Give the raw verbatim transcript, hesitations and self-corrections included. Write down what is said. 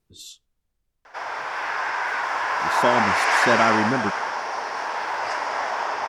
The psalmist said, I remember